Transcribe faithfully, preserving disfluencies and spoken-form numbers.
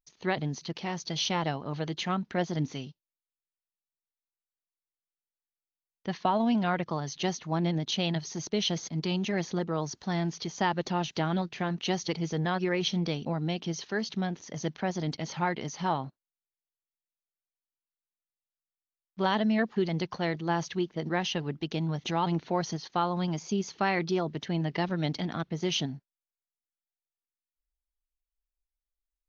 threatens to cast a shadow over the Trump presidency. The following article is just one in the chain of suspicious and dangerous liberals' plans to sabotage Donald Trump just at his inauguration day or make his first months as a president as hard as hell. Vladimir Putin declared last week that Russia would begin withdrawing forces following a ceasefire deal between the government and opposition.